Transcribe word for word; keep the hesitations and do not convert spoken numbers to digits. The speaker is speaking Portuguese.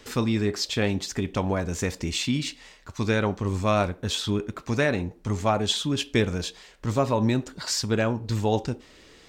falida exchange de criptomoedas F T X, que, puderam provar as sua, que puderem provar as suas perdas, provavelmente receberão de volta